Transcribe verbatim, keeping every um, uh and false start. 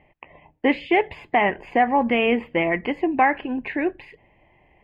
The ship spent several days there disembarking troops